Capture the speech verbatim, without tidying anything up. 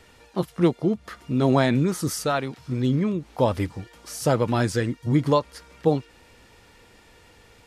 Não se preocupe, não é necessário nenhum código. Saiba mais em wiglot ponto com.